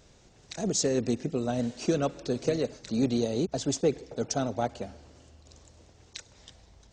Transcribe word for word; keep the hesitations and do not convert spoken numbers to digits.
I would say there'd be people lying, queuing up to kill you, the U D A. As we speak, they're trying to whack you.